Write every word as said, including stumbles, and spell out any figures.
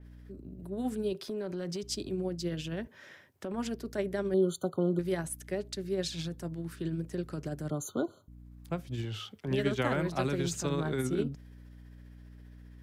głównie kino dla dzieci i młodzieży, to może tutaj damy już taką gwiazdkę. Czy wiesz, że to był film tylko dla dorosłych? A widzisz, nie, nie wiedziałem, ale wiesz co...